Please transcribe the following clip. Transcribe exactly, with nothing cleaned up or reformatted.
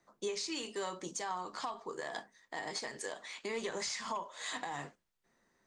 也是一个比较靠谱的呃选择，因为有的时候呃。